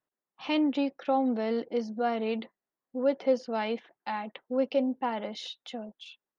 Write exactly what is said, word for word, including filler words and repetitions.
Henry Cromwell is buried with his wife at Wicken Parish Church.